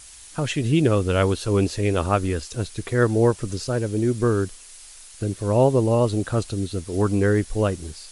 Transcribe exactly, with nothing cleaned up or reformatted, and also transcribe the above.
How should he know that I was so insane a hobbyist as to care more for the sight of a new bird than for all the laws and customs of ordinary politeness?